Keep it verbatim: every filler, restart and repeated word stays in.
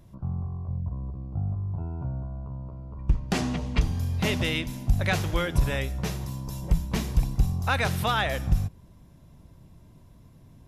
Hey babe, I got the word today. I got fired.